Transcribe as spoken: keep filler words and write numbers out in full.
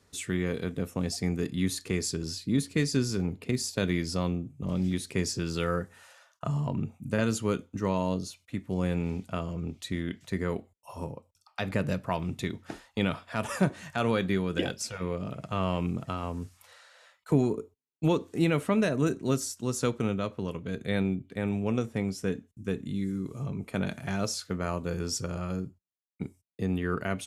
industry, I, I've definitely seen that use cases, use cases, and case studies on on use cases are um, that is what draws people in um, to to go, oh, I've got that problem too. You know, how do, how do I deal with that? Yeah. So, uh, um, um, cool. Well, you know, from that, let, let's let's open it up a little bit. And and one of the things that that you um, kind of ask about is uh, in your abstract